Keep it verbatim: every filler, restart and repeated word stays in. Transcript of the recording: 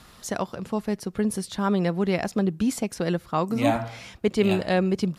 ist ja auch im Vorfeld zu Princess Charming, da wurde ja erstmal eine bisexuelle Frau gesucht, ja. mit dem, ja. äh, mit dem